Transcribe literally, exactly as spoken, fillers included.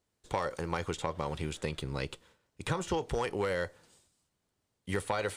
part, and Mike was talking about when he was thinking, like, it comes to a point where your fight or